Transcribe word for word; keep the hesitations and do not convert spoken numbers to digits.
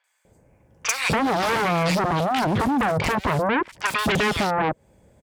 Ví dụ như là hình ảnh hệ thống bằng kho tải map, và đây thì